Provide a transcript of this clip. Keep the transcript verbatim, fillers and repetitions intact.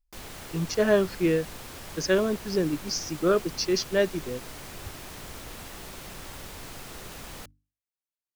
این چه حرفیه؟ پسر من تو زندگیش سیگار به چشم ندیده.